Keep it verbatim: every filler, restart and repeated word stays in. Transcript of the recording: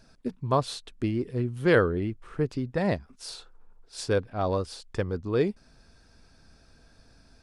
"It must be a very pretty dance," said Alice timidly.